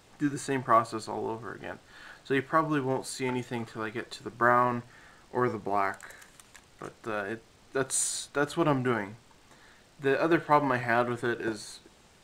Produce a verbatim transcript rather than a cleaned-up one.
do the same process all over again. So you probably won't see anything till I get to the brown or the black, but uh, it, that's that's what I'm doing. The other problem I had with it is